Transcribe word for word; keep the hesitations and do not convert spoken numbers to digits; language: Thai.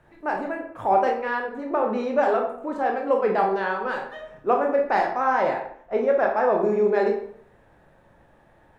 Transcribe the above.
แบบที่มันขอแต่งงานที่เมาดีแบบแล้วผู้ชายแม่งลงไปดำน้ำอ่ะแล้วมันไปแปะป้ายอ่ะไอ้เหี้ยแปะป้ายบอก will you marry